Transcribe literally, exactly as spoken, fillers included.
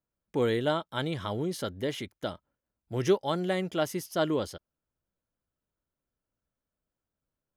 पळयलां आनी हांवूय सध्या शिकतां. म्हज्यो ऑनलायन क्लासीस चालू आसा.